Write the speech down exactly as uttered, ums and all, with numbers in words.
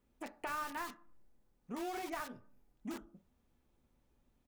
จัดการนะรู้หรือยังหยุด